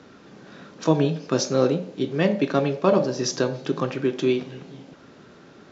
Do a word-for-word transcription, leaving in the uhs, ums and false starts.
For me, personally, it meant becoming part of the system to contribute to it.